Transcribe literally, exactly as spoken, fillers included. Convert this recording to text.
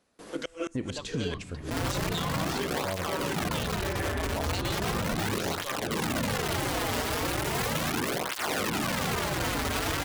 It was too much for him.